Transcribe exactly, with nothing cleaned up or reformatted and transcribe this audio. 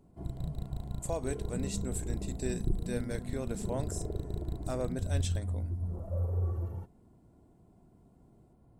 Vorbild aber nicht nur für den Titel de Mercure de France, aber mit Einschränkungen.